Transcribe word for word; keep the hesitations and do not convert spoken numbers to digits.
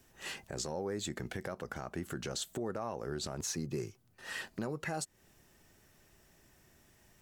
As always, you can pick up a copy for just four dollars on C D. Now, with past